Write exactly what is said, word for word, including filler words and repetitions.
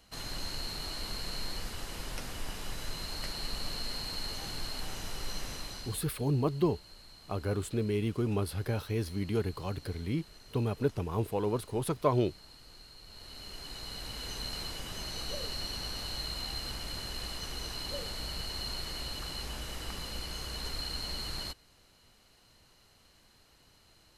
اسے فون مت دو۔ اگر اس نے میری کوئی مضحکہ خیز ویڈیو ریکارڈ کر لی تو میں اپنے تمام فالوورز کھو سکتا ہوں۔